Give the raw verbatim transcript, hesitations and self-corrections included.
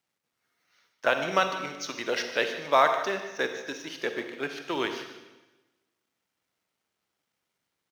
Da niemand ihm zu widersprechen wagte, setzte sich der Begriff durch.